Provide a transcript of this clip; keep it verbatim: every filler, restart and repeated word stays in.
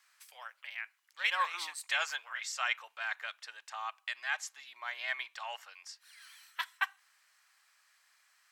for it, man. Raider you know who doesn't recycle back up to the top, and that's the Miami Dolphins.